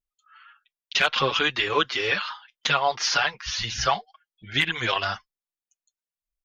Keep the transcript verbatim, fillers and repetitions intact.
quatre rue des Audières, quarante-cinq, six cents, Villemurlin